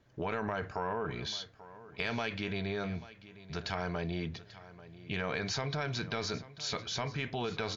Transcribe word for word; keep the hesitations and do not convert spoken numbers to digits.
What are my priorities? Am I getting in the time I need? You know, and sometimes it doesn't. So, some people it doesn't.